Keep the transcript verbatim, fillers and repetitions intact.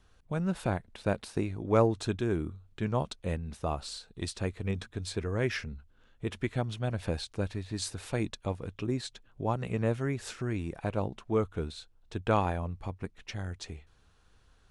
When the fact that the well-to-do do not end thus is taken into consideration, it becomes manifest that it is the fate of at least one in every three adult workers to die on public charity.